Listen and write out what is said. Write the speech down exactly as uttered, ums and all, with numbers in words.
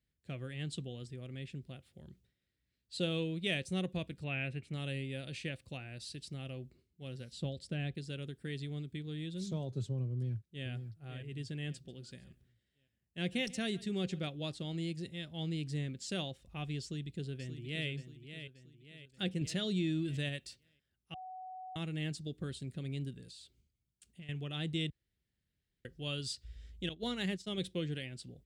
cover Ansible as the automation platform. So, yeah, it's not a Puppet class. It's not a, a Chef class. It's not a, what is that, Salt Stack? Is that other crazy one that people are using? Salt is one of them, yeah. Yeah, yeah. Uh, it is an Ansible exam. Now, I can't tell you too much about what's on the exa- on the exam itself, obviously, because of N D A. I can tell you that I'm not an Ansible person coming into this. And what I did was, you know, one, I had some exposure to Ansible.